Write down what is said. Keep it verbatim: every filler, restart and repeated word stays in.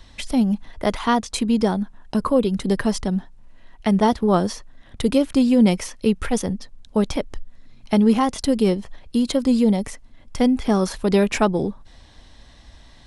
thing that had to be done according to the custom, and that was to give the eunuchs a present or tip, and we had to give each of the eunuchs ten taels for their trouble.